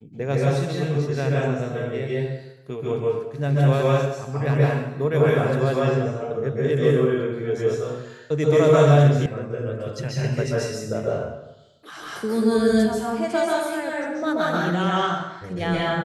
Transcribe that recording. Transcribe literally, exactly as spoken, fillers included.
내가 수시는 것이라는 사람에게 그거 그냥 좋아 아무리 한 노래가 좋아지는 몇 배의 노래를 위해서 어디 돌아다니는지 좋지 않겠다 싶습니다. 그거는 회사 생활뿐만 아니라 그냥